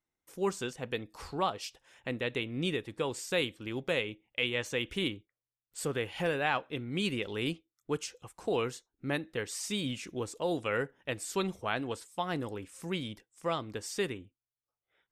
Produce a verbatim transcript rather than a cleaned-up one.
forces had been crushed and that they needed to go save Liu Bei ASAP. So they headed out immediately, which of course meant their siege was over and Sun Huan was finally freed from the city.